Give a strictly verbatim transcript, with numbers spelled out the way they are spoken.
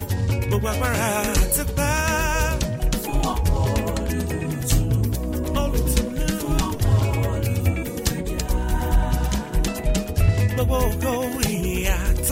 Gbogbo agbára ti pa fún ọkọ̀ olùtùnú. Olùtùnú. Fún ọkọ̀ olùgbèjà. Gbogbo ògo ìyìn àti